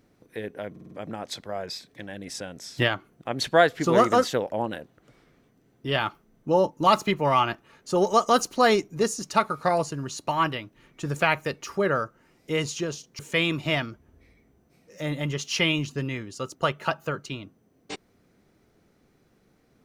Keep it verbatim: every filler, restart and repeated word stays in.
it, I'm, I'm not surprised in any sense. Yeah. I'm surprised people so are let, even still on it. Yeah. Well, lots of people are on it. So let, let's play. This is Tucker Carlson responding to the fact that Twitter is just fame him and, and just change the news. Let's play cut thirteen.